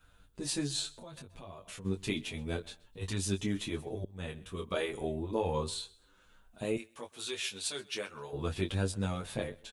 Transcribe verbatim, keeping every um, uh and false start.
This is quite apart from the teaching that it is the duty of all men to obey all laws, a proposition so general that it has no effect